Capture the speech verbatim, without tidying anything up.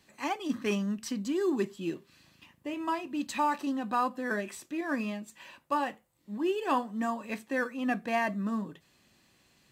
anything to do with you. They might be talking about their experience, but we don't know if they're in a bad mood.